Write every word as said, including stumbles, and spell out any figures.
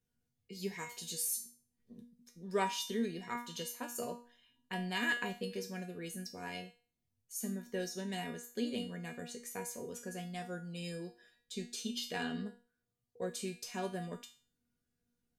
you have to just rush through. You have to just hustle. And that, I think, is one of the reasons why some of those women I was leading were never successful, was because I never knew to teach them or to tell them or to